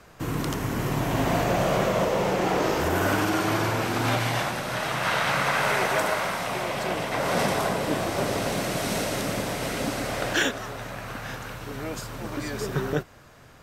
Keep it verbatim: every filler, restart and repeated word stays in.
Ужас, ужас.